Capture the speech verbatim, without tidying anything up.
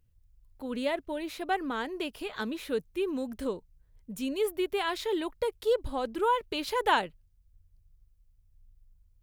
Courier পরিষেবার মান দেখে আমি সত্যিই মুগ্ধ। জিনিস দিতে আসা লোকটা কী ভদ্র আর পেশাদার!